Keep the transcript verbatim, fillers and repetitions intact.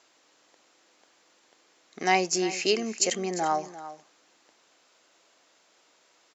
найди фильм терминал